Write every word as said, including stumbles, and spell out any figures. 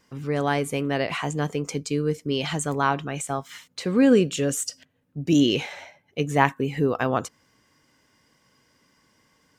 realizing that it has nothing to do with me has allowed myself to really just be exactly who I want to be.